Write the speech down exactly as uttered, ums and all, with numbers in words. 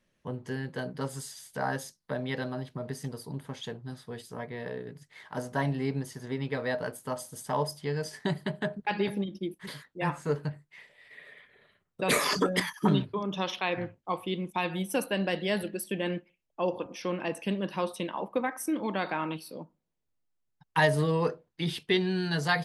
Und äh, dann, das ist, da ist bei mir dann manchmal ein bisschen das Unverständnis, wo ich sage, äh, also dein Leben ist jetzt weniger wert als das des Haustieres. Ja, definitiv. Ja, Also, das äh, kann ich so unterschreiben, auf jeden Fall. Wie ist das denn bei dir? Also bist du denn auch schon als Kind mit Haustieren aufgewachsen oder gar nicht so? also ich bin, sage